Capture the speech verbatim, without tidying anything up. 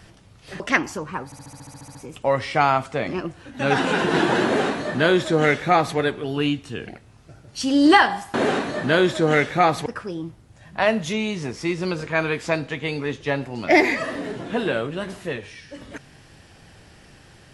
Council houses. Or shafting. No. Knows, knows to her cost what it will lead to. She loves... Knows to her cost... The Queen. And Jesus sees him as a kind of eccentric English gentleman. Hello, would you like a fish?